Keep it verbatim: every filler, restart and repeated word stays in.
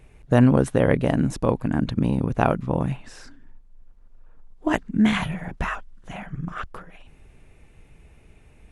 Then was there again spoken unto me without voice, What matter about their mockery?